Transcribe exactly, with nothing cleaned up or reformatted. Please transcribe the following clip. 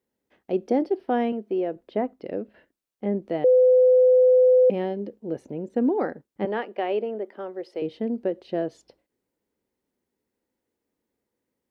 identifying the objective, and then and listening some more. And not guiding the conversation, but just